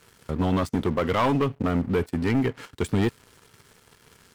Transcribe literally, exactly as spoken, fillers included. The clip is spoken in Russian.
но у нас нету бэкграунда, нам дайте деньги. То есть, ну, есть